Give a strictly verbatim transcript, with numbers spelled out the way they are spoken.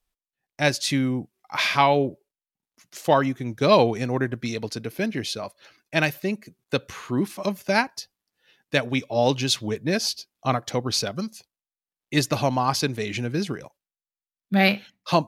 as to how far you can go in order to be able to defend yourself. And I think the proof of that, that we all just witnessed on October seventh, is the Hamas invasion of Israel. Right. Ham-